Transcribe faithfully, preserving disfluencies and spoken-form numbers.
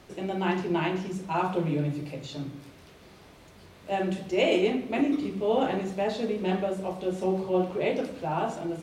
in the nineteen nineties after reunification. Um, today, many people, and especially members of the so-called creative class and the